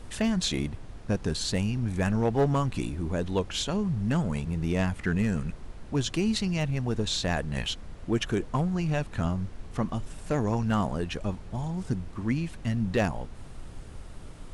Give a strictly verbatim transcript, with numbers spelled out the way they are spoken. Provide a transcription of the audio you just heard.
fancied that the same venerable monkey who had looked so knowing in the afternoon was gazing at him with a sadness which could only have come from a thorough knowledge of all the grief and doubt